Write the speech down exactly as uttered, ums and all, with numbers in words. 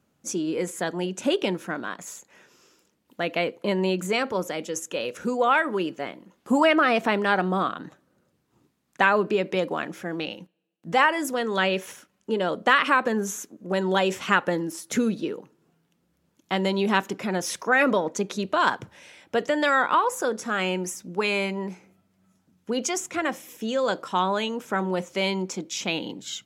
is suddenly taken from us. Like I, in the examples I just gave, who are we then? Who am I if I'm not a mom? That would be a big one for me. That is when life, you know, that happens when life happens to you. And then you have to kind of scramble to keep up. But then there are also times when we just kind of feel a calling from within to change.